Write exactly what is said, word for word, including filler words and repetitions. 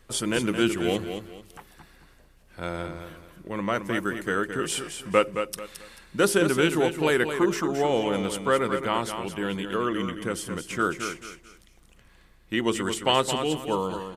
As an individual, uh, one of my favorite characters, but, but this individual played a crucial role in the spread of the gospel during the early New Testament church. He was responsible for